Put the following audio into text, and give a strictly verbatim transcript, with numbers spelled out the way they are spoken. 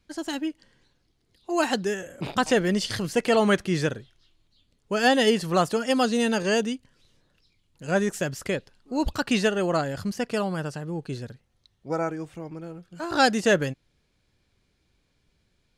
صاحبي واحد بقى تابعني شي خمسة كيلومتر كيجري وانا عييت في بلاصتو. ايماجيني انا غادي غادي ديك الساعه بسكيت وبقى كيجري ورايا خمسة كيلومتر صاحبي هو كيجري ورا ريو فروم انا اه غادي تابعني.